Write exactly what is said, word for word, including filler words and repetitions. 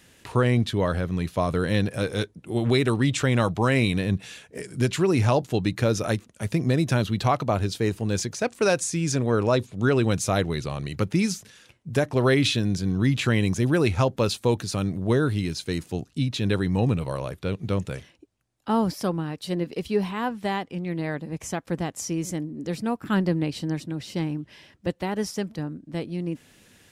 praying to our Heavenly Father, and a, a way to retrain our brain. And that's really helpful because I, I think many times we talk about his faithfulness, except for that season where life really went sideways on me. But these declarations and retrainings, they really help us focus on where he is faithful each and every moment of our life, don't, don't they? Oh, so much. And if, if you have that in your narrative, except for that season, there's no condemnation, there's no shame, but that is a symptom that you need